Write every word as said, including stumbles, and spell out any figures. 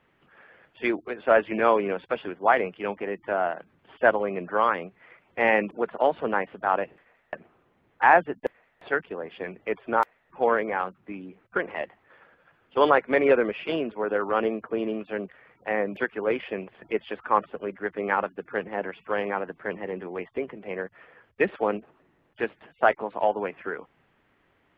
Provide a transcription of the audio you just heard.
So, you, so as you know, you know, especially with white ink, you don't get it uh, settling and drying. And what's also nice about it, as it does circulation, it's not pouring out the print head. So unlike many other machines where they're running cleanings and, and circulations, it's just constantly dripping out of the print head or spraying out of the print head into a waste ink container. This one just cycles all the way through.